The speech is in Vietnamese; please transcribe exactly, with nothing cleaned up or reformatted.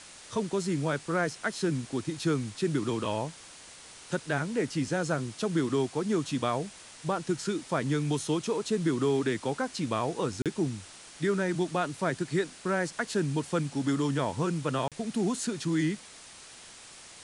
Không có gì ngoài price action của thị trường trên biểu đồ đó. Thật đáng để chỉ ra rằng trong biểu đồ có nhiều chỉ báo, bạn thực sự phải nhường một số chỗ trên biểu đồ để có các chỉ báo ở dưới cùng. Điều này buộc bạn phải thực hiện price action một phần của biểu đồ nhỏ hơn và nó cũng thu hút sự chú ý